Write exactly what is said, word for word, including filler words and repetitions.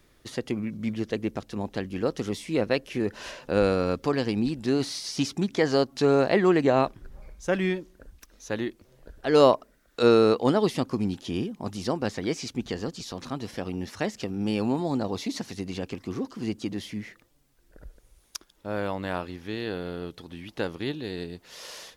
Cette bibliothèque départementale du Lot, je suis avec euh, Paul et Rémi de Sismic Azote. Hello les gars. Salut. Salut. Alors, euh, on a reçu un communiqué en disant, bah, ça y est, Sismic Azote, ils sont en train de faire une fresque, mais au moment où on a reçu, ça faisait déjà quelques jours que vous étiez dessus. Euh, on est arrivé euh, autour du huit avril et